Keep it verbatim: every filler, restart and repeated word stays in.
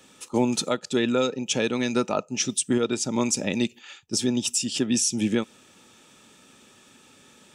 Aufgrund aktueller Entscheidungen der Datenschutzbehörde sind wir uns einig, dass wir nicht sicher wissen, wie wir